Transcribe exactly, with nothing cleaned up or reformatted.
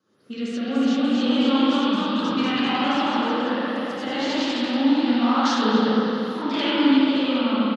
Ihre Sohn ist nicht Jesus, wir haben alles verloren. Zuerst ist der Mund in den Mann gestorben und dann mit dem Ehemann.